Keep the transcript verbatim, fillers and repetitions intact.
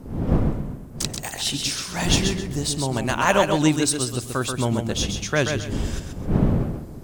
She treasured this moment. Now, I don't believe this was the first moment that she treasured,